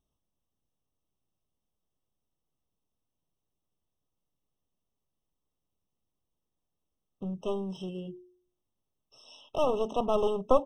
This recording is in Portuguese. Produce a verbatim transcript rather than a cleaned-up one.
Entendi. É, eu já trabalhei em todo